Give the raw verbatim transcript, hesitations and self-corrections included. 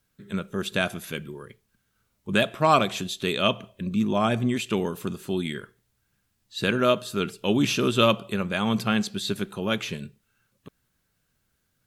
in the first half of February. Well, that product should stay up and be live in your store for the full year. Set it up so that it always shows up in a Valentine's specific collection.